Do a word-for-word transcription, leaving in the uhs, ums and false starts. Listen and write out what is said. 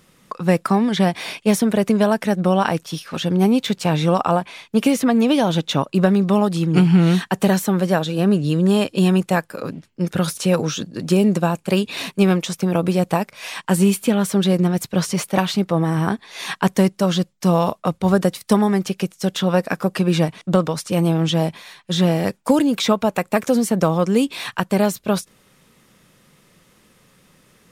vekom, že ja som predtým veľakrát bola aj ticho, že mňa niečo ťažilo, ale niekedy som ani nevedela, že čo, iba mi bolo divne. Mm-hmm. A teraz som vedela, že je mi divne, je mi tak proste už deň, dva, tri, neviem, čo s tým robiť a tak. A zistila som, že jedna vec proste strašne pomáha a to je to, že to povedať v tom momente, keď to človek ako keby, že blbosť, ja neviem, že, že kurník šopa, tak takto sme sa dohodli a teraz proste